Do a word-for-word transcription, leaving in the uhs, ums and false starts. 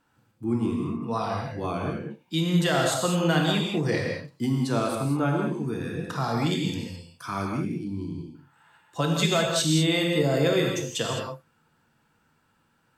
문인 왈, 왈 인자 선난이 후회 인자 선난이 후회 가위이니 가위이니 번지가 지혜에 대하여 여쭙자